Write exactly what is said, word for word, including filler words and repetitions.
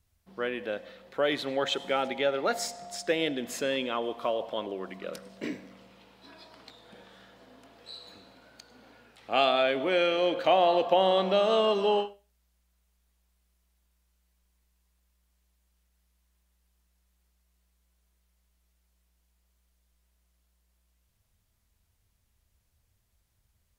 Ready to praise and worship God together? Let's stand and sing, I Will Call Upon the Lord together. I will call upon the Lord.